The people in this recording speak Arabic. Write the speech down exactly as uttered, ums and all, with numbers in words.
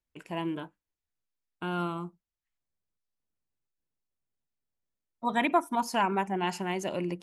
الكلام ده. اه. وغريبة في مصر عامة، عشان عايزة اقولك